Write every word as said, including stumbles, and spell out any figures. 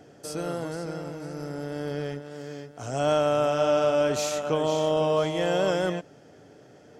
اشکایم